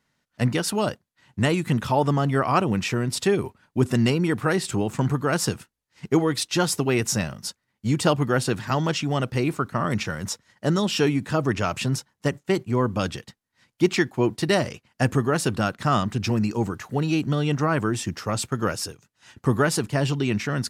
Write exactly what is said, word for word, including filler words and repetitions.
And guess what? Now you can call them on your auto insurance too with the Name Your Price tool from Progressive. It works just the way it sounds. You tell Progressive how much you want to pay for car insurance, and they'll show you coverage options that fit your budget. Get your quote today at Progressive dot com to join the over twenty-eight million drivers who trust Progressive. Progressive Casualty Insurance